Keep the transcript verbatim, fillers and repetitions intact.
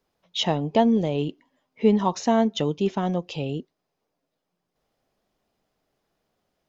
長庚理勸學生早啲返屋企